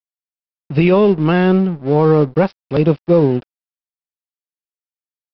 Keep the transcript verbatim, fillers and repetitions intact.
The old man wore a breastplate of gold.